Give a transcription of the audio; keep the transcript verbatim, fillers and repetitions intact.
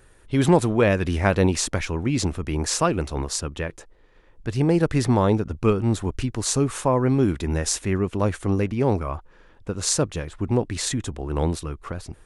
He was not aware that he had any special reason for being silent on the subject, but he made up his mind that the Burtons were people so far removed in their sphere of life from Lady Ongar that the subject would not be suitable in Onslow Crescent.